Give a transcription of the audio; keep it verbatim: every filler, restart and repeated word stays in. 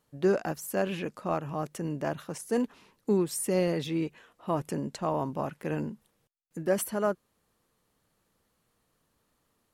دو افسر جی کار هاتن درخستن و سه جی هاتن تاوان بار کرن. دست هلا